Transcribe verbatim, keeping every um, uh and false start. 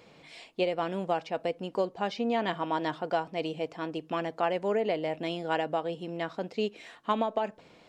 Երևանում վարչապետ Նիկոլ Փաշինյանը համանախագահների հետ հանդիպմանը կարևորել է Լեռնային Ղարաբաղի հիմնախնդրի համապարփակ